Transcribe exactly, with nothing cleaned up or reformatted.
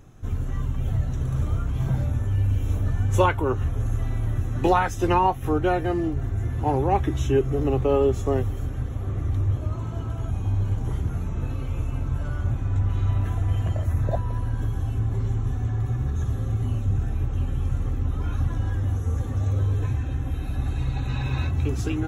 It's like we're blasting off for daggum on a rocket ship coming up out of this thing. Can you see nothing?